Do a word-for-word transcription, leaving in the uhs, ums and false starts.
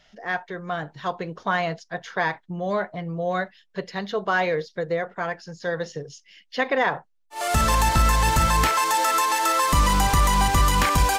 after month, helping clients attract more and more potential buyers for their products and services. Check it out.